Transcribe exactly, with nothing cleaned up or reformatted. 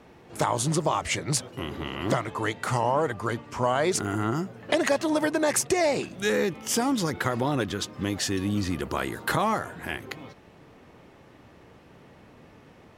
Thousands of options. Mm-hmm. Found a great car at a great price. Uh-huh. And it got delivered the next day. It sounds like Carvana just makes it easy to buy your car, Hank.